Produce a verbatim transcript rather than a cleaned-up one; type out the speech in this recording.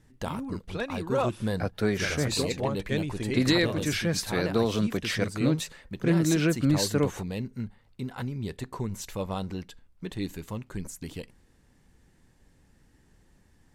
Daten und Algorithmen. А то и шесть. Идея путешествия, должен подчеркнуть, принадлежит мистеру Dokumenten in animierte Kunst verwandelt, mit Hilfe von künstlicher